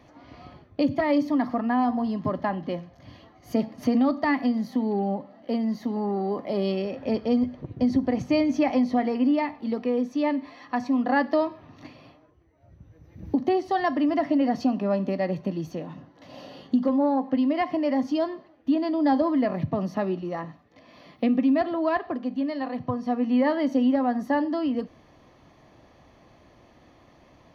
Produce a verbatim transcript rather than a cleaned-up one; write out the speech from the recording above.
Esta es una jornada muy importante. Se, se nota en su, en, su, eh, en, en su presencia, en su alegría, y lo que decían hace un rato, ustedes son la primera generación que va a integrar este liceo. Y como primera generación tienen una doble responsabilidad. En primer lugar, porque tienen la responsabilidad de seguir avanzando y de